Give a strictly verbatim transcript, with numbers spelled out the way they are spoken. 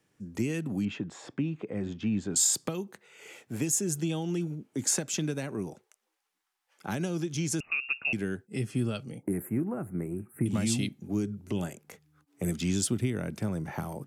did, we should speak as Jesus spoke. This is the only exception to that rule. I know that Jesus, Peter, if you love me, if you love me, feed my sheep, would blank. And if Jesus would hear, I'd tell him how